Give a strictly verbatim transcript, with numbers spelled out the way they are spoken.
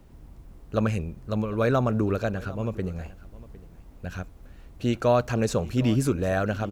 เรามาเห็นเราไว้เรามาดูแล้วกันนะครับว่ามันเป็นยังไงนะครับพี่ก็ทำในส่วนพี่ดีที่สุดแล้วนะครับ